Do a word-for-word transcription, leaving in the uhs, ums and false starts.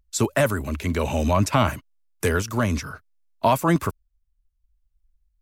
so everyone can go home on time. There's Grainger, offering